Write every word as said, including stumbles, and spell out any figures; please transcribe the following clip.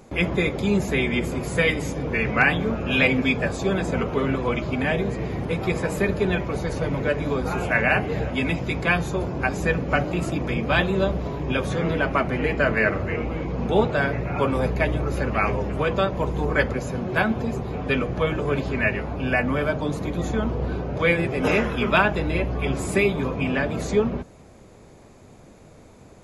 Este quince y dieciséis de mayo, la invitación hacia los pueblos originarios es que se acerquen al proceso democrático de Susagar y en este caso hacer partícipe y válida la opción de la papeleta verde. Vota por los escaños reservados, vota por tus representantes de los pueblos originarios. La nueva Constitución puede tener y va a tener el sello y la visión